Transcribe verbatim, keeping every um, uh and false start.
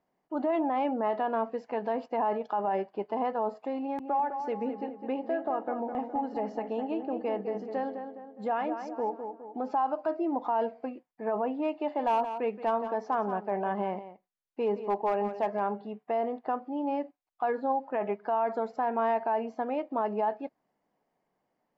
उधर नए मेटा नाफिज करदा इश्तिहारी कवायद के तहत ऑस्ट्रेलियन फ्रॉड से बेहतर तौर पर महफूज रह सकेंगे, क्योंकि डिजिटल जायंट्स को मुसाबकती मुखालफी रवैये के खिलाफ ब्रेकडाउन का सामना करना है। फेसबुक और इंस्टाग्राम की पेरेंट कंपनी ने कर्जों, क्रेडिट कार्ड्स और सरमायाकारी समेत मालियाती